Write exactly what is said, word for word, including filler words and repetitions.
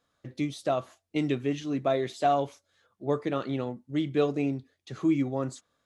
do stuff individually by yourself, working on, you know, rebuilding to who you once